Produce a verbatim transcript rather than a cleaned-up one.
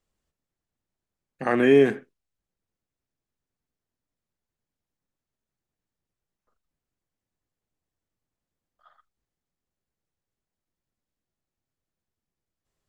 يعني ايه؟